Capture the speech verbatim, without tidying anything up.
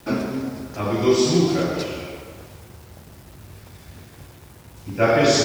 aby go słuchać. I takie